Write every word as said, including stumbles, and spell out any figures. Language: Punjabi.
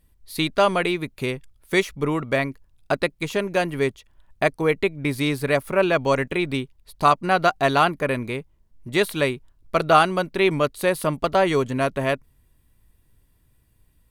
ਸੀਤਾਮੜ੍ਹੀ ਵਿਖੇ ਫਿਸ਼ ਬਰੂਡ ਬੈਂਕ ਅਤੇ ਕਿਸ਼ਨਗੰਜ ਵਿੱਚ ਐਕੁਐਟਿਕ ਡਿਜ਼ੀਜ਼ ਰੈਫਰਲ ਲੈਬਾਰਟਰੀ ਦੀ ਸਥਾਪਨਾ ਦਾ ਐਲਾਨ ਕਰਨਗੇ, ਜਿਸ ਲਈ ਪ੍ਰਧਾਨ ਮੰਤਰੀ ਮਤਸਿਆ ਸੰਪਦਾ ਯੋਜਨਾ ਤਹਿਤ